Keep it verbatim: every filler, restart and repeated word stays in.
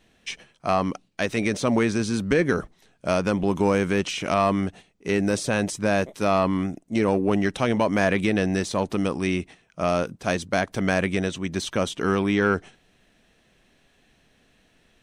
Um, I think in some ways this is bigger uh, than Blagojevich um, in the sense that, um, you know, when you're talking about Madigan, and this ultimately uh, ties back to Madigan as we discussed earlier,